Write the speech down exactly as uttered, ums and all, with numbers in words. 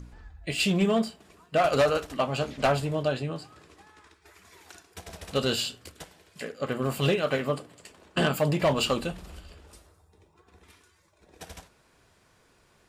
Ik zie niemand. Daar, daar, daar, laat maar zijn. Daar is niemand, daar is niemand. Dat is... Oké, we worden van links... Oké, want... Van die kant beschoten.